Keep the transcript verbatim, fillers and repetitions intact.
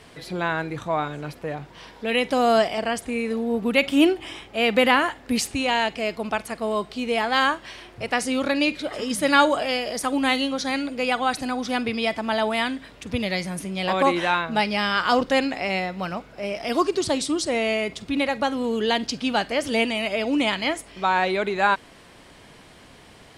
Zelan dijoan astea. Loreto errazti dugu gurekin, e, bera, piztiak e, konpartzako kidea da, eta ziurrenik izen hau e, ezaguna egingo zen gehiago aste nagusian bi mila hamalauean txupinera izan zinelako. Hori da. Baina aurten, e, bueno, e, egokitu zaizuz, e, txupinerak badu lan txiki bat, ez? Lehen egunean, ez? Bai, hori da.